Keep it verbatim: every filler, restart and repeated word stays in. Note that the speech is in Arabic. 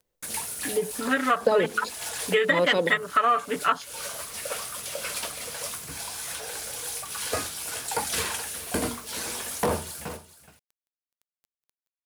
بتمرر طبعا. جلدها اه كان طبعا كان خلاص بيتقشر.